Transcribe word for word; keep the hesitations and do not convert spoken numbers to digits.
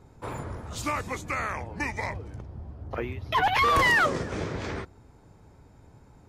Snipers down! Move up! Are you...